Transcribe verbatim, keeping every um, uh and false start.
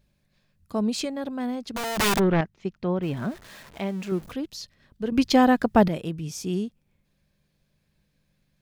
Komisioner Manajemen Darurat Victoria, Andrew Cripps, berbicara kepada A B C